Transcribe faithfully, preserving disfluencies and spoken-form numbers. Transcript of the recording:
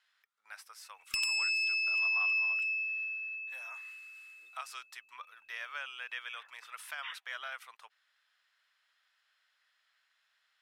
nästa säsong från årets trupp än vad Malmö har. Ja. Alltså typ, det är väl, det är väl åtminstone fem spelare från topp